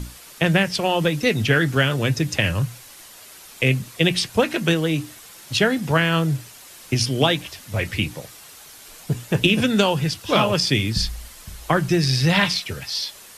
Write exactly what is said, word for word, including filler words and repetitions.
And that's all they did. And Jerry Brown went to town. And inexplicably, Jerry Brown is liked by people, even though his policies well, are disastrous.